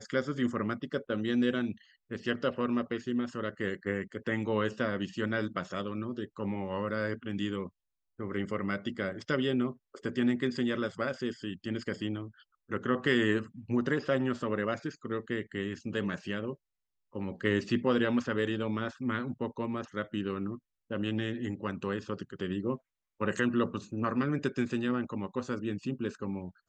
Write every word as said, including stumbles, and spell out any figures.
clases de informática también eran de cierta forma pésimas ahora que, que, que tengo esta visión al pasado, ¿no? De cómo ahora he aprendido sobre informática. Está bien, ¿no? Pues te tienen que enseñar las bases y tienes que así, ¿no? Pero creo que como tres años sobre bases creo que, que es demasiado. Como que sí podríamos haber ido más, más, un poco más rápido, ¿no? También en, en cuanto a eso de que te digo. Por ejemplo, pues normalmente te enseñaban como cosas bien simples, como